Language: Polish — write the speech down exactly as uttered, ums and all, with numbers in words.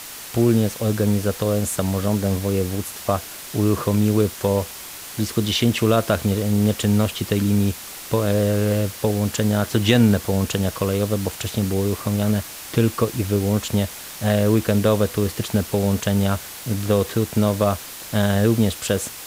wspólnie z organizatorem, z samorządem województwa uruchomiły po blisko dziesięciu latach nie, nieczynności tej linii po, e, połączenia, codzienne połączenia kolejowe, bo wcześniej było uruchomione tylko i wyłącznie e, weekendowe, turystyczne połączenia do Trutnowa, e, również przez